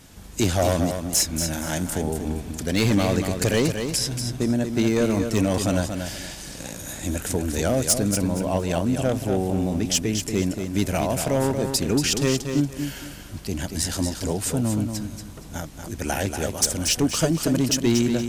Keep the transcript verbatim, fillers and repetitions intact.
Ich habe mit einem von, von den ehemaligen geredet bei einem Bier und die nachher äh, haben wir gefunden, ja, jetzt tun wir mal alle anderen, die mal mitgespielt haben, wieder anfragen, ob sie Lust hätten. Und dann hat man sich einmal getroffen und äh, überlegt, ja, was für ein Stück könnten wir spielen.